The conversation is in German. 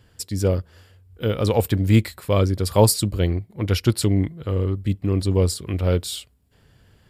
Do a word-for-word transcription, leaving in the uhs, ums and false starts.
dieser, äh, also auf dem Weg quasi, das rauszubringen, Unterstützung äh, bieten und sowas und halt